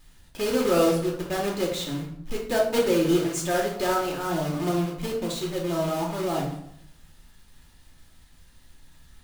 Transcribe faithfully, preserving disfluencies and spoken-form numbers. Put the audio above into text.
Kate arose with the benediction, picked up the baby, and started down the aisle among the people she had known all her life.